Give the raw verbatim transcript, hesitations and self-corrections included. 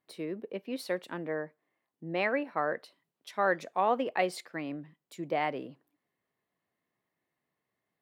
YouTube if you search under Mary Hart, charge all the ice cream to Daddy.